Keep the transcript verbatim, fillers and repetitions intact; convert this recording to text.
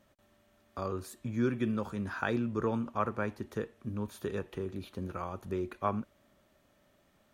Als Jürgen noch in Heilbronn arbeitete, nutzte er täglich den Radweg am